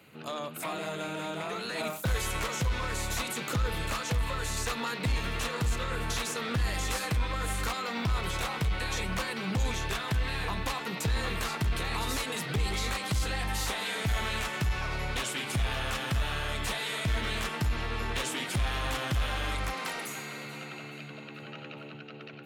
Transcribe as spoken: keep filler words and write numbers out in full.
Uh, fa la la la la. Your lady thirsty, no so mercy. She too curvy, controversy. Suck my D, kill her slurp. She some mad, she had it Murphy. Call her mommy, she bad and bougie. I'm popping tags, I'm in this bitch. Make it slap. Can you hear me? Yes we can. Can you hear me? Yes we can.